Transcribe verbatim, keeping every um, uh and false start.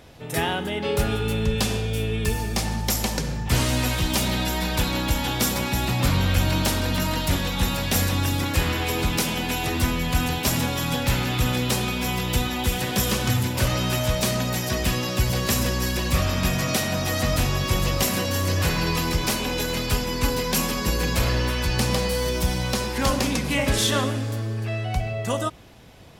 ためにコミュニケーション